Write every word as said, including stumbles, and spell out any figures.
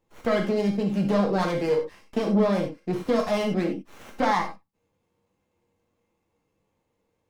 Start doing the things you don't want to do. Get willing. You're still angry. Stop.